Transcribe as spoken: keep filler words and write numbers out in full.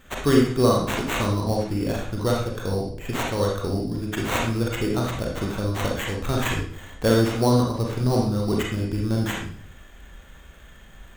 brief glance at some of the ethnographical, historical, religious and literary aspects of homosexual passion, there is one other phenomenon which may be mentioned.